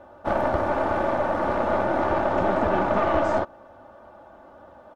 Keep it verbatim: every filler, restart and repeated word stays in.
Confident pass.